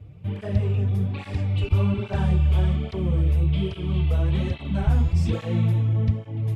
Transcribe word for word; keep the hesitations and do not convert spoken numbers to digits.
To the like my boy and you, but it's not the same.